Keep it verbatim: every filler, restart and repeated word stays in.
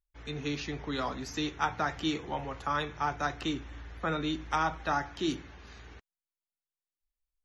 in Haitian Creole. You say attaquer. One more time, attaquer. Finally, attaquer.